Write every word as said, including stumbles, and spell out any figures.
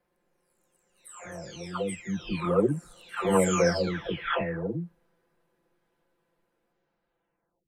Road, and uh, heading to Thailand.